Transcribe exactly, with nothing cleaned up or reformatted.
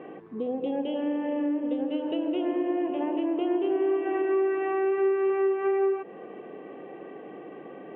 Ding ding ding ding ding ding ding ding ding ding ding.